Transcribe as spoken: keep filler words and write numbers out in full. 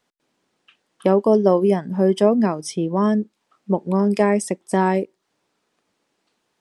有個老人去左牛池灣沐安街食齋